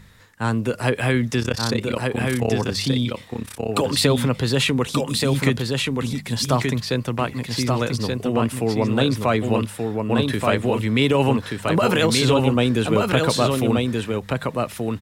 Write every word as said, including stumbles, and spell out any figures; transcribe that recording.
And how how does this set you up how, how forward? Does he got himself in a position where he got himself he in a position where he can starting centre back next season? Let us know. One four one nine five one four one nine two five. What have you made of him? And whatever else is on your mind as well. Pick up that phone. Pick up that phone.